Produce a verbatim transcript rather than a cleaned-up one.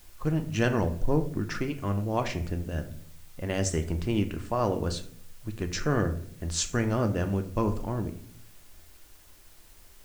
Couldn't General Pope retreat on Washington then, and as they continued to follow us, we could turn and spring on them with both armies?